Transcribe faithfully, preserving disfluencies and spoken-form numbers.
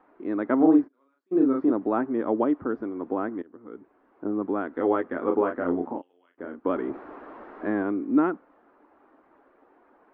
And like I've only seen is I've seen a black na- a white person in a black neighborhood, and the black a white guy the black guy will call the white guy buddy, and not